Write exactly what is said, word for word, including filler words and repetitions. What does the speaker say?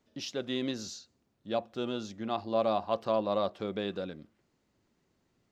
işlediğimiz, yaptığımız günahlara, hatalara tövbe edelim.